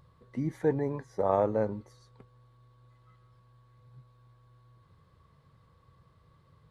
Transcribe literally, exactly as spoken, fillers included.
Deafening silence.